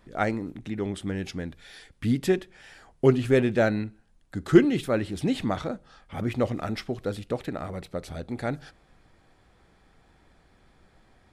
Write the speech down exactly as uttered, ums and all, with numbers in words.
Eingliederungsmanagement bietet und ich werde dann gekündigt, weil ich es nicht mache, habe ich noch einen Anspruch, dass ich doch den Arbeitsplatz halten kann.